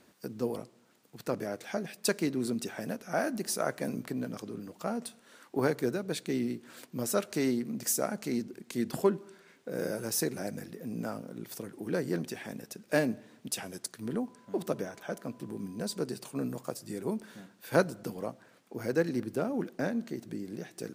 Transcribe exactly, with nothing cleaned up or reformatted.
الدوره، وبطبيعه الحال حتى كيدوزوا امتحانات عاد ديك الساعه كان يمكننا ناخذوا النقاط وهكذا باش كي مسار كي ديك الساعه كي كيدخل على سير العمل، لان الفتره الاولى هي الامتحانات. الان امتحانات تكملوا وبطبيعه الحال كنطلبوا من الناس باش يدخلوا النقاط ديالهم في هذه الدوره، وهذا اللي بدا والان كيتبين لي حتى